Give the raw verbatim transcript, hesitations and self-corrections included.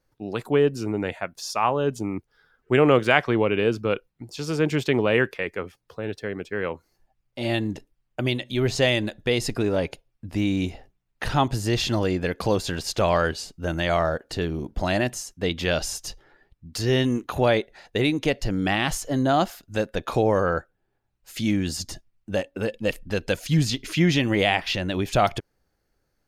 liquids and then they have solids, and we don't know exactly what it is, but it's just this interesting layer cake of planetary material. And I mean, you were saying basically like the compositionally they're closer to stars than they are to planets. They just didn't quite, they didn't get to mass enough that the core fused, that that, that the fuse, fusion reaction that we've talked